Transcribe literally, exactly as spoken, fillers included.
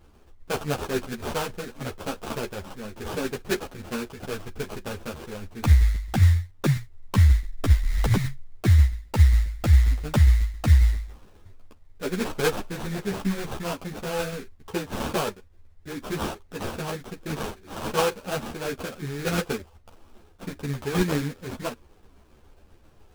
Setting up those in side plates and a touch side actuators. So the piston first, it goes to piston base actuators. So with this bit, there's an additional marking uh, called stud. You just assign to this stud actuator level. You can do in as much